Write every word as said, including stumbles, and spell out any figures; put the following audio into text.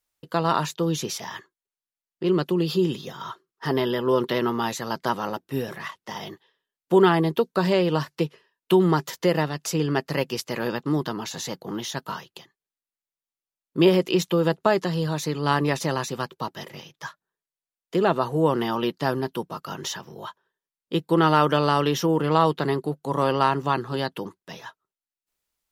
Kala astui sisään. Vilma tuli hiljaa, hänelle luonteenomaisella tavalla pyörähtäen. Punainen tukka heilahti, tummat terävät silmät rekisteröivät muutamassa sekunnissa kaiken. Miehet istuivat paitahihasillaan ja selasivat papereita. Tilava huone oli täynnä tupakansavua. Ikkunalaudalla oli suuri lautanen kukkuroillaan vanhoja tumppeja.